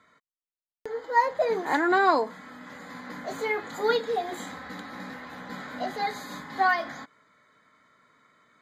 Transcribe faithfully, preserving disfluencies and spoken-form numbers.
I don't know. Is there poison? Is there strike?